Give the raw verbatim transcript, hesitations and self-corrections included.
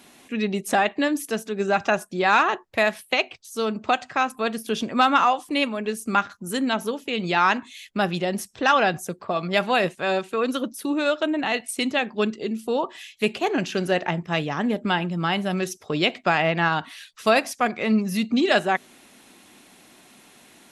du dir die Zeit nimmst, dass du gesagt hast, ja, perfekt, so ein Podcast wolltest du schon immer mal aufnehmen und es macht Sinn, nach so vielen Jahren mal wieder ins Plaudern zu kommen. Ja, Wolf, äh, für unsere Zuhörerinnen als Hintergrundinfo, wir kennen uns schon seit ein paar Jahren. Wir hatten mal ein gemeinsames Projekt bei einer Volksbank in Südniedersachsen.